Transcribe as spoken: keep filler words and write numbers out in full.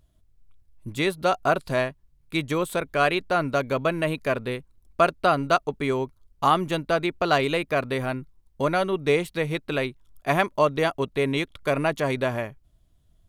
ਜਿਸ ਦਾ ਅਰਥ ਹੈ ਕਿ ਜੋ ਸਰਕਾਰੀ ਧਨ ਦਾ ਗ਼ਬਨ ਨਹੀਂ ਕਰਦੇ, ਪਰ ਧਨ ਦਾ ਉਪਯੋਗ ਆਮ ਜਨਤਾ ਦੀ ਭਲਾਈ ਲਈ ਕਰਦੇ ਹਨ, ਉਨ੍ਹਾਂ ਨੂੰ ਦੇਸ਼ ਦੇ ਹਿੱਤ ਲਈ ਅਹਿਮ ਅਹੁਦਿਆਂ ਉੱਤੇ ਨਿਯੁਕਤ ਕਰਨਾ ਚਾਹੀਦਾ ਹੈ।